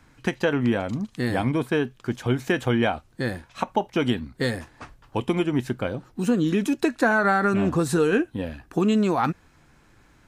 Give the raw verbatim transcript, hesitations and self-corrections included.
주택자를 위한 예. 양도세 그 절세 전략 예. 합법적인 예. 어떤 게 좀 있을까요? 우선 일 주택자라는 예. 것을 예. 본인이 완